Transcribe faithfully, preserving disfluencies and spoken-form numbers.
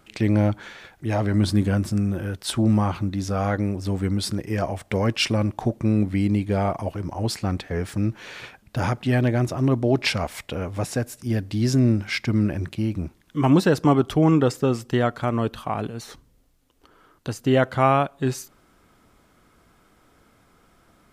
Flüchtlinge, ja, wir müssen die Grenzen äh, zumachen, die sagen, so, wir müssen eher auf Deutschland gucken, weniger auch im Ausland helfen. Da habt ihr eine ganz andere Botschaft. Was setzt ihr diesen Stimmen entgegen? Man muss erst mal betonen, dass das D R K neutral ist. Das D R K ist